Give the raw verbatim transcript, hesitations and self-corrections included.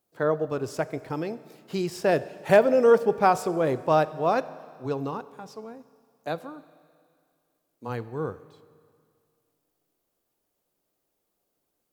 parable about his second coming. He said, heaven and earth will pass away, but what? Will not pass away? Ever? My word